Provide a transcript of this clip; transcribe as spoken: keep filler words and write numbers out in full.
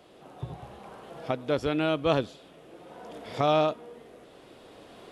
حدثنا بهز حا